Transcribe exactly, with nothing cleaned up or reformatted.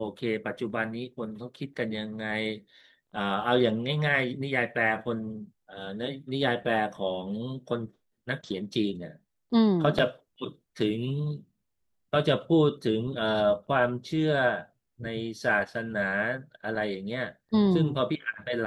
โอเคปัจจุบันนี้คนเขาคิดกันยังไงอ่าเอาอย่างง่ายๆนิยายแปลคนเอ่อนินิยายแปลของคนนักเขียนจีนเนี่ยอืมเขาจะพูดถึงเขาจะพูดถึงเอ่อความเชื่อในศาสนาอะไรอย่างเงี้ยอืมซึ่งพอพี่อ่านไปห